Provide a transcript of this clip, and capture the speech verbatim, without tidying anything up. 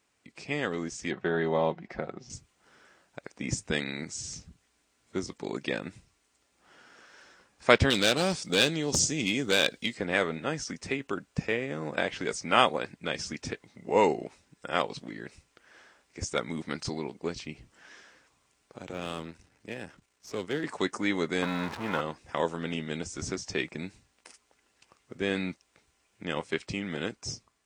you can't really see it very well because I have these things visible again. If I turn that off, then you'll see that you can have a nicely tapered tail. Actually, that's not like nicely ta- Whoa, that was weird. I guess that movement's a little glitchy. But, um, yeah. So very quickly, within, you know, however many minutes this has taken, within, you know, fifteen minutes,